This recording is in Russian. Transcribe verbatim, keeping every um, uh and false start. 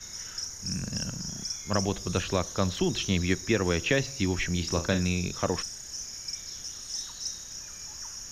работа подошла к концу, точнее, ее первая часть, и, в общем, есть локальный хороший